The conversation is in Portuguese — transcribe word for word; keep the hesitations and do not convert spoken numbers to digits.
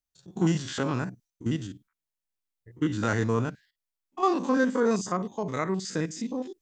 Kwid chama, né? Kwid. Kwid da Renault, né? Quando, quando ele foi lançado, cobraram cento e cinquenta